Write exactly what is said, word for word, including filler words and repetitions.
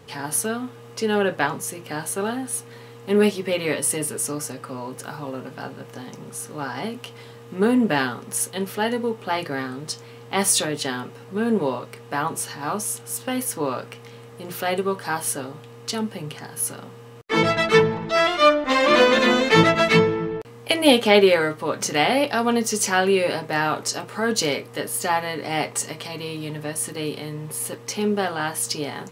castle. Do you know what a bouncy castle is? In Wikipedia it says it's also called a whole lot of other things, like moon bounce, inflatable playground, astro jump, moonwalk, bounce house, spacewalk, inflatable castle, jumping castle. In the Acadia Report today, I wanted to tell you about a project that started at Acadia University in September last year.